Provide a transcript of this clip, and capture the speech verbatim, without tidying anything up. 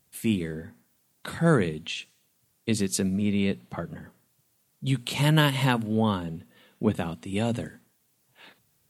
fear. Courage is its immediate partner. You cannot have one without the other.